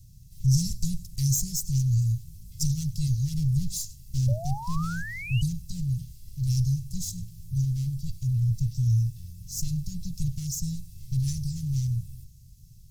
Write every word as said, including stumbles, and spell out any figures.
यह एक ऐसा स्थान है जहाँ के हर वृक्ष और पत्तों में भक्तों ने राधा कृष्ण भगवान की अनुभूति की है। संतों की कृपा से राधा नाम